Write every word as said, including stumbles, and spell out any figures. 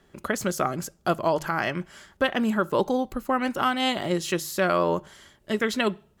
Christmas songs of all time. But I mean, her vocal performance on it is just so, like, there's no